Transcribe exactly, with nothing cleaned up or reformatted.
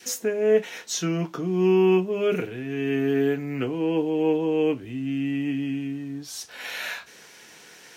este succurre nobis.